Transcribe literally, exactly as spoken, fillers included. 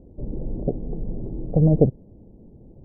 ทำไมผม